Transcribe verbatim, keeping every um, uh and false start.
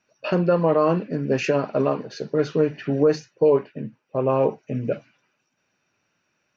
Pandamaran in the Shah Alam Expressway to Westport in Palau, India.